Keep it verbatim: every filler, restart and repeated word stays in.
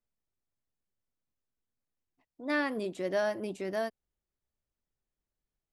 那你觉得，你觉得